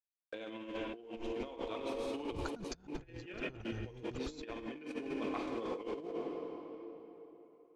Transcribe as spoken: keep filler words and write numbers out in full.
Ähm, und genau, dann ist es so, dass das hier, die haben Mindestlohn von achthundert Euro.